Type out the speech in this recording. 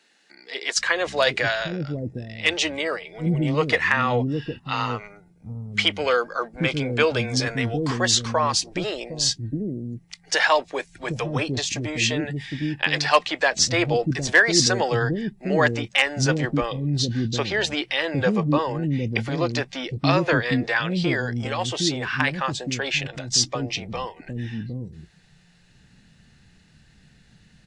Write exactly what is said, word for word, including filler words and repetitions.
it's kind of like, a, kind of like a engineering. When, when you look at how um, people are, are making buildings and they will crisscross beams to help with, with the weight distribution and to help keep that stable, it's very similar more at the ends of your bones. So here's the end of a bone. If we looked at the other end down here, you'd also see a high concentration of that spongy bone.